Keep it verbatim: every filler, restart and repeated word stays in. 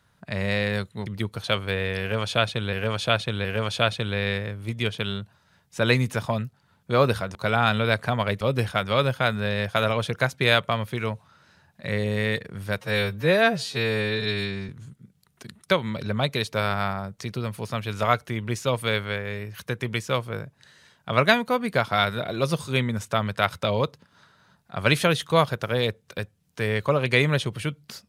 בדיוק עכשיו רבע שעה של רבע שעה של רבע שעה של וידאו של סלי ניצחון, ועוד אחד, קלה, אני לא יודע כמה, ראיתי עוד אחד ועוד אחד, אחד על הראש של כספי היה פעם אפילו, ואתה יודע ש... טוב, למייקל יש את הציטוט המפורסם של זרקתי בלי סוף והחטאתי בלי סוף, אבל גם עם קובי ככה, לא זוכרים מן הסתם את ההחטאות, אבל אי אפשר לשכוח את, הרי, את, את כל הרגעים האלה שהוא פשוט